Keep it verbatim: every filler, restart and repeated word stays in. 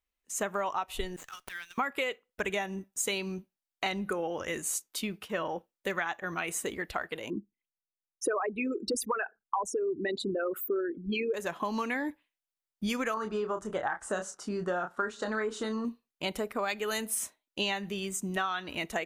several options out there in the market, but again, same end goal is to kill the rat or mice that you're targeting. So I do just want to also mention, though, for you as a homeowner, you would only be able to get access to the first generation anticoagulants and these non-anticoagulants